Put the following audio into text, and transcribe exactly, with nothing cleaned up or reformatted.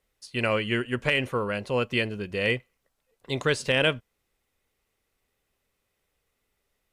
you know, you're you're paying for a rental at the end of the day. And Chris Tanev,